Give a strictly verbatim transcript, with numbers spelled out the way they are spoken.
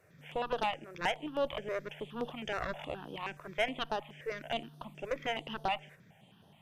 vorbereiten und leiten wird. Also er wird versuchen, da auch äh, ja, Konsens herbeizuführen, äh, Kompromisse herbeizuführen